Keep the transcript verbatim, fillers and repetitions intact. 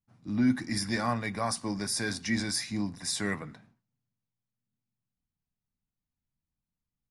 Luke is the only gospel that says Jesus healed the servant.